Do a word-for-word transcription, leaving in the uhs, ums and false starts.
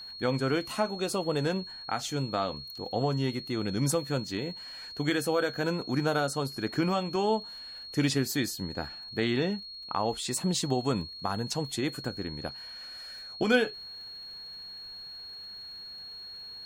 명절을 타국에서 보내는 아쉬운 마음, 또 어머니에게 띄우는 음성편지, 독일에서 활약하는 우리나라 선수들의 근황도 들으실 수 있습니다. 내일 아홉 시 삼십오 분 많은 청취 부탁드립니다. 오늘